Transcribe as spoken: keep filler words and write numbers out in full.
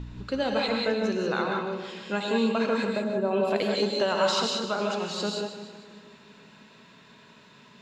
وكده باحب أنزل أعوم، رايحين البحر باحب أنزل أعوم في أي حتة، على الشط بقى مش على الشط.